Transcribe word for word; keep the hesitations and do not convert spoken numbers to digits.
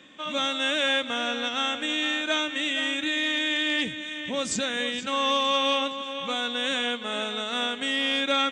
ونعم الأمير أميري حسين ونعم الأمير